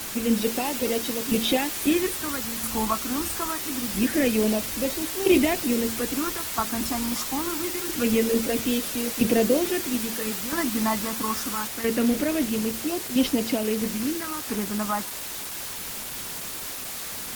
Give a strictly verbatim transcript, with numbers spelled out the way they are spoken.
Геленджика, Горячего Ключа, Северского, Донского, Крымского и других районов. Большинство ребят, юных патриотов, по окончании школы выберут военную профессию и продолжат великое дело Геннадия Трошева. Поэтому проводимый съезд лишь начало его длинного преданного